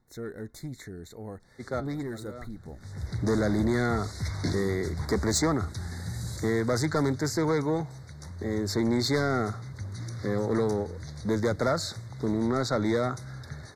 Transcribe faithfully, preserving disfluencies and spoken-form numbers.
Or, or teachers or leaders of people. De la línea de, que presiona. Eh, básicamente este juego eh, se inicia eh, o lo, desde atrás con una salida